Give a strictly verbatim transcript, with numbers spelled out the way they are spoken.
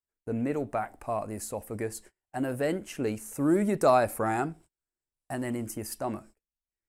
the middle back part of the esophagus, and eventually through your diaphragm and then into your stomach.